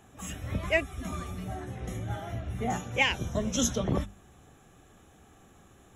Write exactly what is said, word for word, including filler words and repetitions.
Yeah. Yeah. I'm just on.